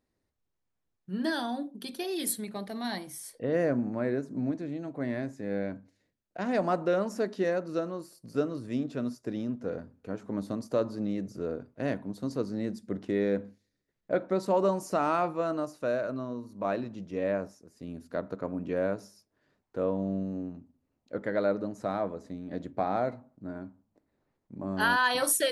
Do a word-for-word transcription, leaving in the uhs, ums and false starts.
Não, o que que é isso? Me conta mais. É, mas muita gente não conhece. É... Ah, é uma dança que é dos anos, dos anos vinte, anos trinta, que eu acho que começou nos Estados Unidos. É, É, começou nos Estados Unidos, porque é o que o pessoal dançava nas fe... nos bailes de jazz, assim, os caras tocavam jazz. Então, é o que a galera dançava, assim, é de par, né? Mas, Ah, eu sei